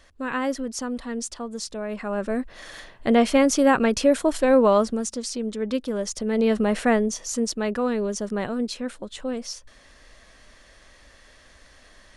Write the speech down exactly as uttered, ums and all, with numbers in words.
My eyes would sometimes tell the story, however, and I fancy that my tearful farewells must have seemed ridiculous to many of my friends, since my going was of my own cheerful choice.